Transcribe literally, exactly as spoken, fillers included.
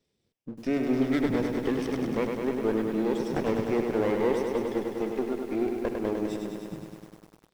They visited hospitals and met with volunteers, healthcare providers, and took critical pay acknowledgement.